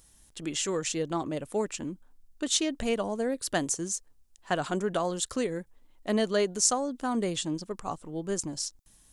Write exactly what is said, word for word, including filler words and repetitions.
To be sure, she had not made a fortune, but she had paid all their expenses, had a hundred dollars clear, and had laid the solid foundations of a profitable business.